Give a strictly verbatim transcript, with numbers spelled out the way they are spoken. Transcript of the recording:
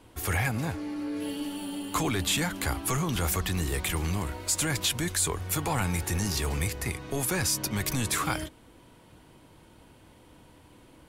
För henne. Collegejacka för hundrafyrtionio kronor. Stretchbyxor för bara nittionio nittio. Och väst med knytskärp.